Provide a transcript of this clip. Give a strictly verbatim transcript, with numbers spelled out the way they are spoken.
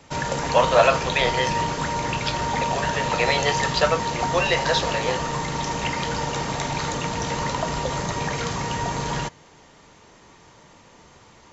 برضه العلاج الطبيعي نزل، كل المجاميع نزل بسبب ان كل الناس قليله.